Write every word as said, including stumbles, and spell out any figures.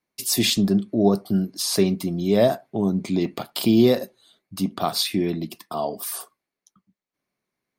Zwischen den Orten Saint-Imier und Le Paquet-de-Passieux liegt auf.